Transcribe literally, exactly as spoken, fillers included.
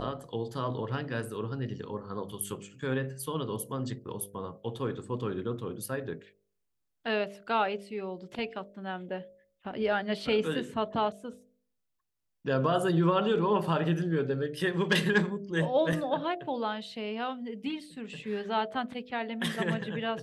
Saat Oltağal Orhan Gazi Orhan Elili Orhan'a otostopçuluk öğret. Sonra da Osmancıklı Osman'a otoydu, fotoydu, lotoydu say dök. Evet, gayet iyi oldu. Tek attın hem de. Ha- Yani Ben şeysiz, böyle hatasız. ya bazen yuvarlıyorum ama fark edilmiyor demek ki bu beni mutlu Onun etti. o hype olan şey ya, dil sürüşüyor. Zaten tekerlemenin amacı biraz